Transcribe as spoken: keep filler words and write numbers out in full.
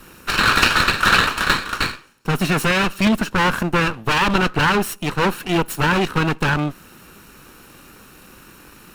Das ist ein sehr vielversprechender, warmer Applaus. Ich hoffe, ihr zwei könnt dem